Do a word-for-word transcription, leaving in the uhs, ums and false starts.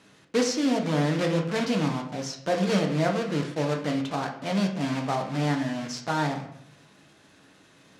Christy had learned in the printing office, but he had never before been taught anything about manner and style.